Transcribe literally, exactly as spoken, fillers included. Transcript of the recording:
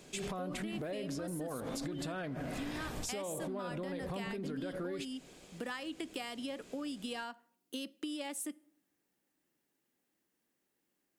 punch, bags, and more. It's a good time. So if you want to donate pumpkins or decorations, bright carrier होई गया A P S